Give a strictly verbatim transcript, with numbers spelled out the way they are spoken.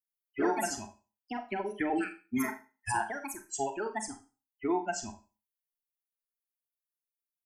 教科書、教科書、教科書、教科書、教科書。